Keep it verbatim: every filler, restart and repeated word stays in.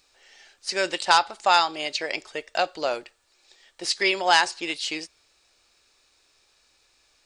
So go to the top of File Manager and click Upload. The screen will ask you to choose